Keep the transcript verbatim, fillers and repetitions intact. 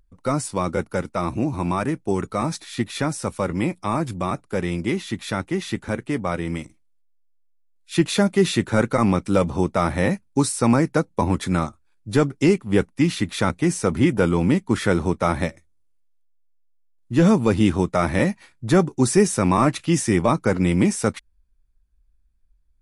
आपका स्वागत करता हूं हमारे पॉडकास्ट शिक्षा सफर में। आज बात करेंगे शिक्षा के शिखर के बारे में। शिक्षा के शिखर का मतलब होता है उस समय तक पहुंचना जब एक व्यक्ति शिक्षा के सभी दलों में कुशल होता है। यह वही होता है जब उसे समाज की सेवा करने में सक्षम